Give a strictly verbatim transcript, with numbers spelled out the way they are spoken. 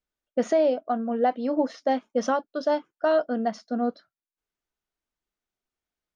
Ja see on mul läbi juhuste ja saatuse ka õnnestunud.